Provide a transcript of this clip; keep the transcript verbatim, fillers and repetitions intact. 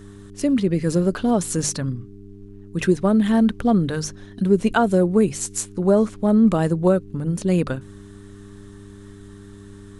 simply because of the class system, which with one hand plunders and with the other wastes the wealth won by the workman's labour.